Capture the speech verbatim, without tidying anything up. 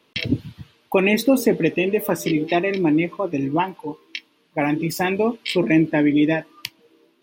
Con esto se pretende facilitar el manejo del banco, garantizando su rentabilidad.